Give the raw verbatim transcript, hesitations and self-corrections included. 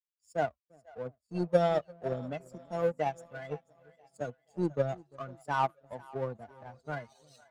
So, for Cuba or Mexico, that's right. So, Cuba on south of Florida, that's right.